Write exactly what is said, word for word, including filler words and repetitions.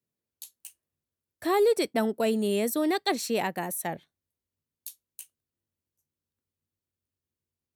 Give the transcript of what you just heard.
Khalidu Ɗanƙwai ne ya zo na ƙarshe a gasar.